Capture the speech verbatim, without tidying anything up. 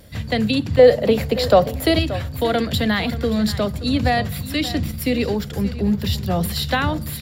Dann weiter Richtung Stadt Zürich. Vor dem Schöneichtunnel steht einwärts zwischen Zürich Ost und Unterstrasse Stauz.